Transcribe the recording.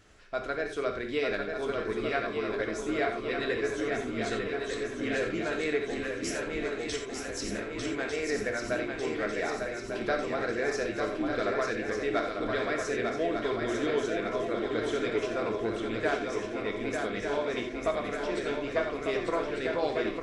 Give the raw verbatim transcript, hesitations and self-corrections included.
Attraverso la preghiera, l'incontro quotidiano con l'Eucaristia e nelle persone più bisognose, il rimanere confisti, il rimanere per andare incontro agli altri. Citando Madre Teresa di Calcutta, la quale ripeteva: dobbiamo essere molto orgogliosi della nostra vocazione che ci dà l'opportunità di servire Cristo nei poveri, Papa Francesco ha indicato che è proprio nei poveri